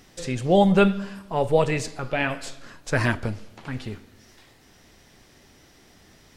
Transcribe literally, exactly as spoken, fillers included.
He's warned them of what is about to happen. Thank you.